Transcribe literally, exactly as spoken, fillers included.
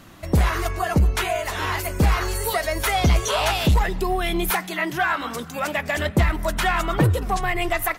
Sebenzela, yeah. While doing is a kill and drama. Muntu anga got no time for drama. I'm looking for my niggas.